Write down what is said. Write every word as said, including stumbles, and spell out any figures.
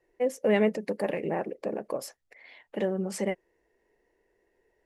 Es, obviamente toca arreglarlo y toda la cosa, pero no será